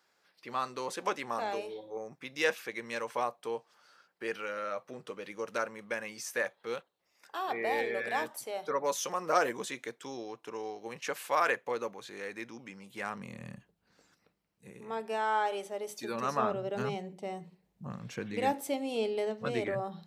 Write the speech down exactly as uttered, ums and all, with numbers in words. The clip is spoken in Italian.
Ti mando, se vuoi ti mando okay. un P D F che mi ero fatto per appunto per ricordarmi bene gli step. Ah, bello, grazie. Te lo posso mandare così che tu te lo cominci a fare e poi dopo se hai dei dubbi mi chiami e, e magari saresti un tesoro, mano, veramente. Eh? Ma non c'è di Grazie che. mille, davvero.